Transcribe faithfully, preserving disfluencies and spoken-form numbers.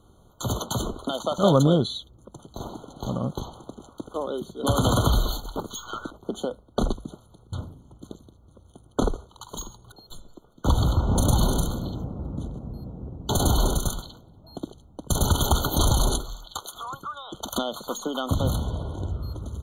No, it's oh, let me ace. Why not? Oh, ace, yeah. No, no. Good shit. Nice, that's three down, sir.